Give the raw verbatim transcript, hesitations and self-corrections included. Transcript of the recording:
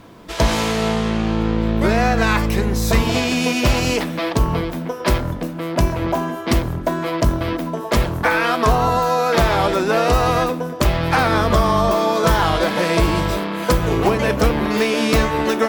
Well, I can see I'm all out of love, I'm all out of hate. When they put me in the